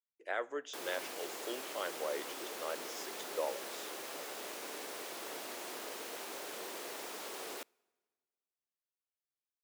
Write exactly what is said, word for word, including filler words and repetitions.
The average national full-time wage is ninety-six dollars.